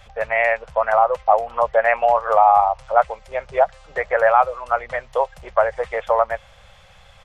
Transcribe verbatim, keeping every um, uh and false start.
tener con helados. Aún no tenemos la, la conciencia de que el helado es un alimento y parece que solamente